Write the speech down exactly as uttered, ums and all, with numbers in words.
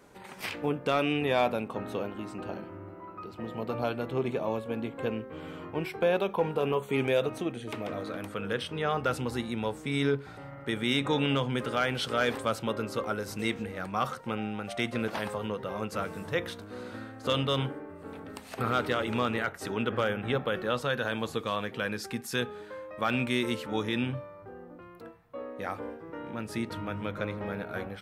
Und dann, ja, dann kommt so ein Riesenteil. Das muss man dann halt natürlich auswendig kennen. Und später kommt dann noch viel mehr dazu. Das ist mal aus einem von den letzten Jahren, dass man sich immer viel Bewegungen noch mit reinschreibt, was man denn so alles nebenher macht. Man, man steht ja nicht einfach nur da und sagt den Text, sondern man hat ja immer eine Aktion dabei. Und hier bei der Seite haben wir sogar eine kleine Skizze. Wann gehe ich wohin? Ja, man sieht, manchmal kann ich meine eigene